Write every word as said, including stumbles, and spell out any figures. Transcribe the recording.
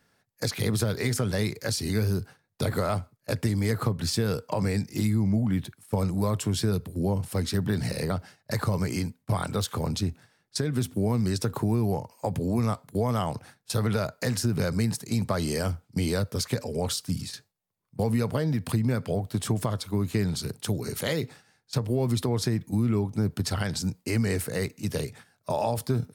at skabe sig et ekstra lag af sikkerhed, der gør, at det er mere kompliceret, om end ikke umuligt for en uautoriseret bruger, for eksempel en hacker, at komme ind på andres konti. Selv hvis brugeren mister kodeord og brugernavn, så vil der altid være mindst en barriere mere, der skal overstiges. Hvor vi oprindeligt primært brugte tofaktorgodkendelse to F A, så bruger vi stort set udelukkende betegnelsen M F A i dag, og ofte